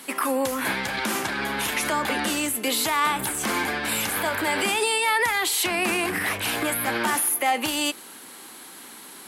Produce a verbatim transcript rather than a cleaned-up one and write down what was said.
Чтобы избежать столкновения наших, не сопоставить.